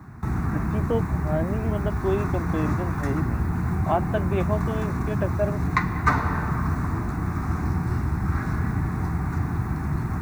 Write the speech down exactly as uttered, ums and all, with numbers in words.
इसकी तो खाने की मतलब कोई कंपैरिजन है ही नहीं। आज तक देखो तो इसके टक्कर